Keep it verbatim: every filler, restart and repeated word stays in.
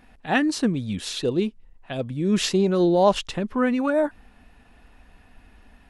Answer me, you silly. Have you seen a lost temper anywhere?